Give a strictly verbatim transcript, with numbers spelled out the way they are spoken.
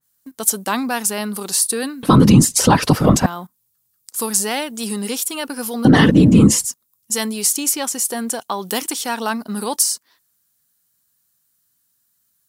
dat ze dankbaar zijn voor de steun van de dienst Slachtofferonthaal. Voor zij die hun richting hebben gevonden naar die dienst, zijn de justitieassistenten al dertig jaar lang een rots